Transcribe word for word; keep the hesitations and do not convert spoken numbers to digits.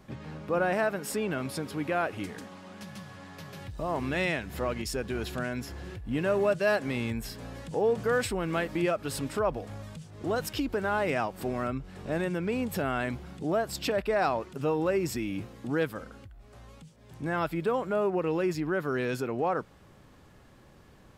but I haven't seen him since we got here. Oh man, Froggy said to his friends, you know what that means. Old Gershwin might be up to some trouble. Let's keep an eye out for him, and in the meantime, let's check out the lazy river. Now, if you don't know what a lazy river is at a water